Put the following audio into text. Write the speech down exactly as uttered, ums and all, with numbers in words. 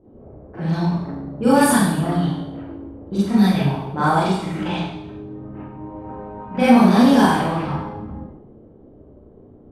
この弱さのようにいつまでも回り続ける。でも何があろうと